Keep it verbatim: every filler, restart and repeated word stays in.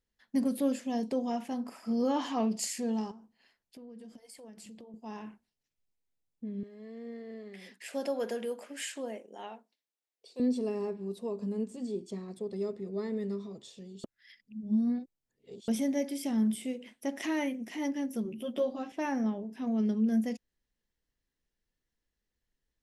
那个做出来的豆花饭可好吃了，所以我就很喜欢吃豆花。嗯，说的我都流口水了。听起来还不错，可能自己家做的要比外面的好吃一些。嗯，我现在就想去再看看一看怎么做豆花饭了，我看我能不能在